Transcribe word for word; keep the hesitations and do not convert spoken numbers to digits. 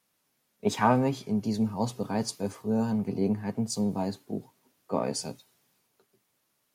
Ich habe mich in diesem Haus bereits bei früheren Gelegenheiten zum Weißbuch geäußert.